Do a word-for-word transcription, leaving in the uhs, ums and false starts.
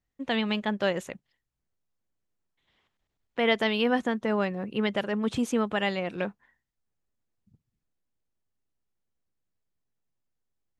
También me encantó ese, pero también es bastante bueno y me tardé muchísimo para leerlo.